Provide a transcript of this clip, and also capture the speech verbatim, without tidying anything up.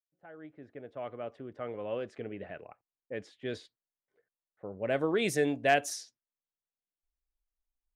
Tyreek is going to talk about Tua Tagovailoa, it's going to be the headline. It's just, for whatever reason, that's